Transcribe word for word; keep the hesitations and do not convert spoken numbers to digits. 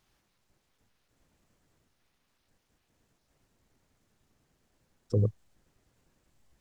طب